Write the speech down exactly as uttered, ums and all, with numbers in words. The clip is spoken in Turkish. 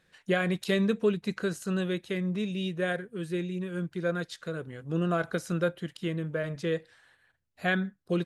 Yani kendi politikasını ve kendi lider özelliğini ön plana çıkaramıyor. Bunun arkasında Türkiye'nin bence hem